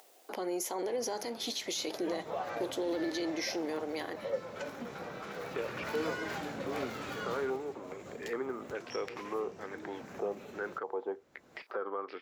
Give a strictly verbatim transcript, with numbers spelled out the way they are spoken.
yapan insanların zaten hiçbir şekilde mutlu olabileceğini düşünmüyorum yani. Ya işte hayır, onu eminim etrafında hani buzdan nem kapacak tipler vardır.